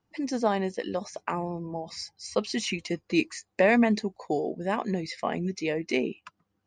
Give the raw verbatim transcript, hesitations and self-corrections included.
Weapon designers at Los Alamos substituted the experimental core without notifying the D O D.